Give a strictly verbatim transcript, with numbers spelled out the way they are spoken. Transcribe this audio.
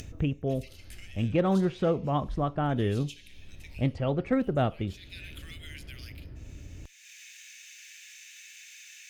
people and get on your soapbox like I do and tell the truth about these